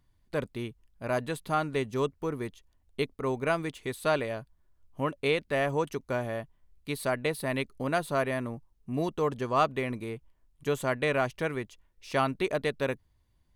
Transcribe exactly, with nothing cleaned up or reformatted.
ਧਰਤੀ, ਰਾਜਸਥਾਨ ਦੇ ਜੋਧਪੁਰ ਵਿੱਚ ਇੱਕ ਪ੍ਰੋਗਰਾਮ ਵਿੱਚ ਹਿੱਸਾ ਲਿਆ, ਹੁਣ ਇਹ ਤੈਅ ਹੋ ਚੁੱਕਾ ਹੈ ਕਿ ਸਾਡੇ ਸੈਨਿਕ ਉਨ੍ਹਾਂ ਸਾਰਿਆਂ ਨੂੰ ਮੂੰਹ ਤੋੜ ਜਵਾਬ ਦੇਣਗੇ ਜੋ ਸਾਡੇ ਰਾਸ਼ਟਰ ਵਿੱਚ ਸ਼ਾਂਤੀ ਅਤੇ ਤਰੱਕੀ